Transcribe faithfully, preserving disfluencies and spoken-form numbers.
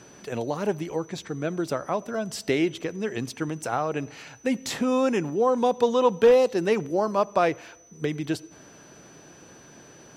And a lot of the orchestra members are out there on stage getting their instruments out, and they tune and warm up a little bit, and they warm up by maybe just